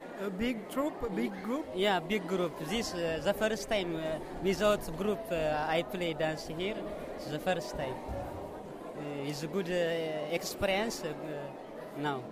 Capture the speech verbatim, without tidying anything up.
A big troop, a big group? Yeah, big group. This uh, the first time uh, without group uh, I play dance here. It's the first time. Uh, it's a good uh, experience uh, now.